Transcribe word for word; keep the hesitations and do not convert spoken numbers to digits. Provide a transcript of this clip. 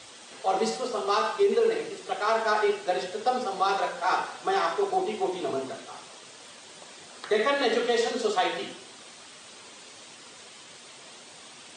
और विश्व संवाद केंद्र ने इस प्रकार का एक गरिष्ठतम संवाद रखा, मैं आपको कोटि कोटि नमन करता हूं। Deccan education society